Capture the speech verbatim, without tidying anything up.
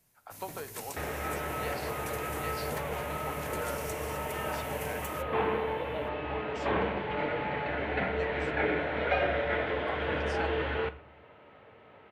A toto je to odporúčanie. Dnes, dnes môžete počuť